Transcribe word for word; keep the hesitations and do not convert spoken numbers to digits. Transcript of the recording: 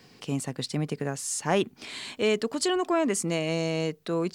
検索してみてください。えー、とこちらの公演はですね、えー、と